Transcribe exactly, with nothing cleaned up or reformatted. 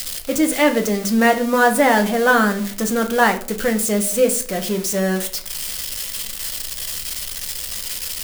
"It is evident Mademoiselle Helene does not like the Princess Ziska," he observed.